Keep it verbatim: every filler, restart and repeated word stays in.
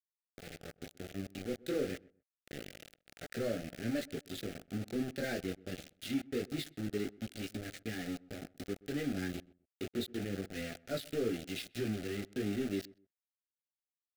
queste ventiquattro ore a Cronico e Marchetti sono incontrati a Parigi per discutere di crisi in Afghanistan, situazione in Mali e questione europea. A soli dieci giorni dalle elezioni tedesche